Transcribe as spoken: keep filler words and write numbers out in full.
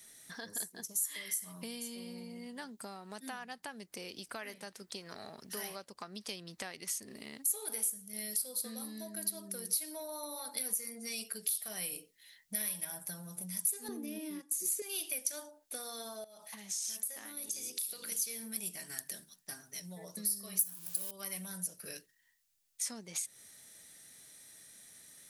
ジェスコイさん。えー、なんかまた改めて行かれた時の動画とか見てみたいですね。はい、そうですね。そうそう、バンコクちょっとうちもいや全然行く機会ないなと思って、夏はね、暑すぎてちょっと夏の一時帰国中無理だなって思ったので、もうどすこいさんの動画で満足。そうです。